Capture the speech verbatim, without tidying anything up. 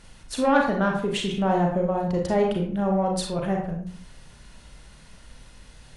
It's right enough if she's made up her mind to take him, no odds what happened.